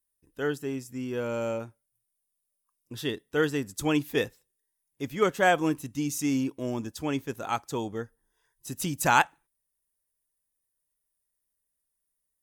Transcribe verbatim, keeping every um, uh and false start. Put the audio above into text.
Thursday's the uh, shit. Thursday's the twenty-fifth. If you are traveling to D C on the twenty-fifth of October to T-Tot,